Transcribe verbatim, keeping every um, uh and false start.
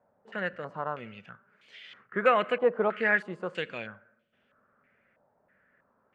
실천했던 사람입니다. 그가 어떻게 그렇게 할 수 있었을까요?